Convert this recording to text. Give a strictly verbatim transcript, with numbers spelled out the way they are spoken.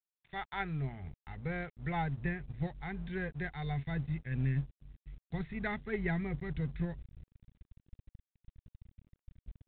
fa anɔ abe blaade vɔ andre ɖe alafa dzi ene. Kɔsiɖa ƒe yame ƒe trɔtrɔ.